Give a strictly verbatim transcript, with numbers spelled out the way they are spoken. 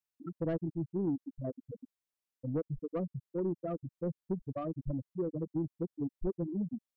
Not that I can conceive, replied the king. And what with the rush of forty thousand fresh troops of ours upon the field, that it seems quickly, quick and easy.